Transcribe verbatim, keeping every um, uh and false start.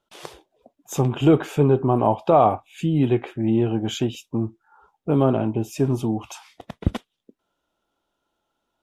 Zum Glück findet man auch da viele queere Geschichten, wenn man ein bisschen sucht.